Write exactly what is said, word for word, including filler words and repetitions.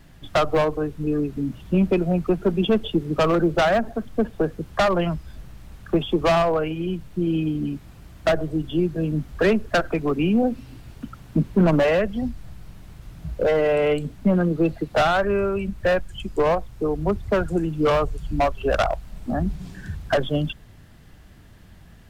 estadual dois mil e vinte e cinco, ele vem com esse objetivo de valorizar essas pessoas, esses talentos. Festival aí que está dividido em três categorias: ensino médio, é, ensino universitário e intérprete gospel, músicas religiosas de modo geral, né? A gente